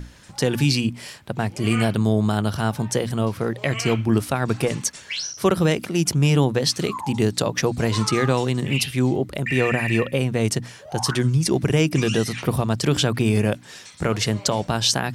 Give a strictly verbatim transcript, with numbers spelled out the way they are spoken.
Televisie. Dat maakt Linda de Mol maandagavond tegenover R T L Boulevard bekend. Vorige week liet Merel Westrik, die de talkshow presenteerde, al in een interview op N P O Radio één weten dat ze er niet op rekende dat het programma terug zou keren. Producent Talpa staakte